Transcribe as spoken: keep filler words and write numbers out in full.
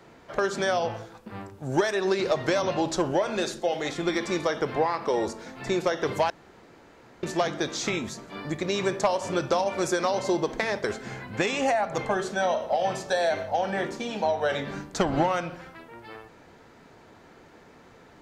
Personnel readily available to run this formation. You look at teams like the Broncos, teams like the Vikings, teams like the Chiefs. You can even toss in the Dolphins and also the Panthers. They have the personnel on staff, on their team already to run